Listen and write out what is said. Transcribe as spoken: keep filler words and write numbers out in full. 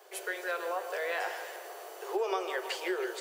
Brings out a lot there, yeah. Who among your peers